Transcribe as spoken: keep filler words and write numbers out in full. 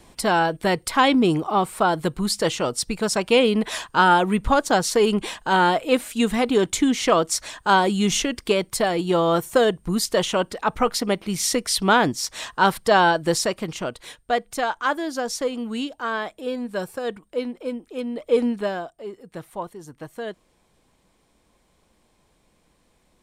Uh, the timing of uh, the booster shots, because again, uh, reports are saying uh, if you've had your two shots, uh, you should get uh, your third booster shot approximately six months after the second shot. But uh, others are saying we are in the third, in in in in the uh, the fourth. Is it the third?